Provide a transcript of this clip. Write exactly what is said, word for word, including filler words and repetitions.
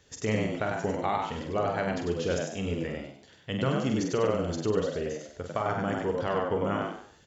standing platform options without having to adjust anything. And don't get me started on the storage space. The five micro power core mount,